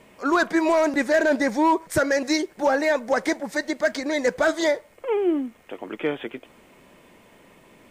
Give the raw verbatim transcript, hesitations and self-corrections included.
Lou et puis moi, on devait rendez-vous samedi pour aller en Boaké pour fêter pas que nous, il n'est pas bien. Hmm. C'est compliqué, c'est qui?